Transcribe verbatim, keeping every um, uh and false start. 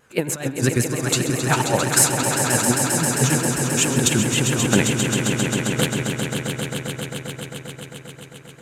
Inside music is alcoholics. Distribution company.